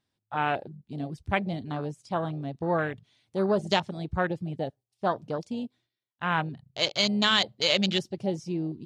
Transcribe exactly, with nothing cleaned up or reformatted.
uh, you know, was pregnant and I was telling my board, there was definitely part of me that felt guilty. Um, and not, I mean, just because you,